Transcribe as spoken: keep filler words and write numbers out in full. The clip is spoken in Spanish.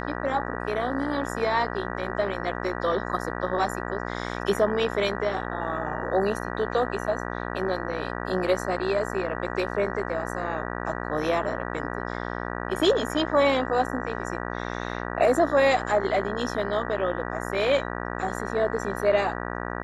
Yo esperaba porque era una universidad que intenta brindarte todos los conceptos básicos, quizás muy diferente a, a un instituto, quizás en donde ingresarías y de repente de frente te vas a, a codear de repente. Y sí, sí, fue, fue bastante difícil. Eso fue al, al inicio, ¿no? Pero lo pasé, así siéndote sincera,